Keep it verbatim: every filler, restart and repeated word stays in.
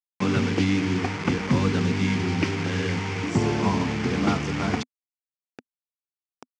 عالم بیرون یه آدم دیوونه به مغز پنج